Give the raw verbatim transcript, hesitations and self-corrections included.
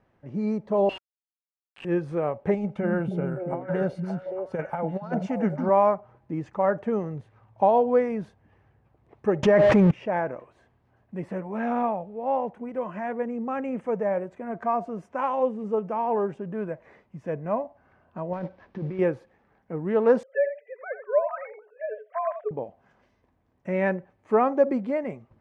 he told his uh, painters or artists, said, I want you to draw these cartoons always projecting shadows. They said, well, Walt, we don't have any money for that. It's going to cost us thousands of dollars to do that. He said, no, I want to be as realistic in my drawings as possible. And from the beginning,